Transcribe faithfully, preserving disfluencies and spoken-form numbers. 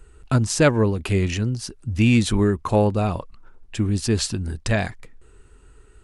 On several occasions, these were called out to resist an attack.